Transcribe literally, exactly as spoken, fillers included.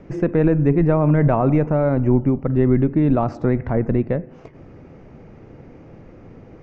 इससे पहले देखिए जब हमने डाल दिया था यूट्यूब पर ये वीडियो की लास्ट तारीख अठाईस तारीख है,